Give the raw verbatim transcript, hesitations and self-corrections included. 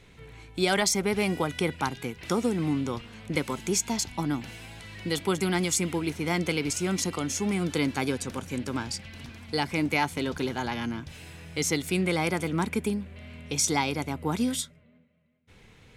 Y ahora se bebe en cualquier parte, todo el mundo, deportistas o no. Después de un año sin publicidad en televisión se consume un treinta y ocho por ciento más. La gente hace lo que le da la gana. ¿Es el fin de la era del marketing? ¿Es la era de Aquarius?